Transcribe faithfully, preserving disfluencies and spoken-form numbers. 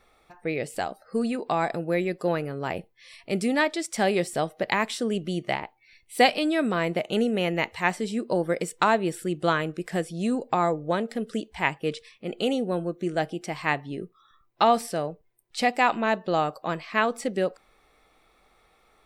for yourself, who you are and where you're going in life. And do not just tell yourself, but actually be that. Set in your mind that any man that passes you over is obviously blind because you are one complete package and anyone would be lucky to have you. Also, check out my blog on how to build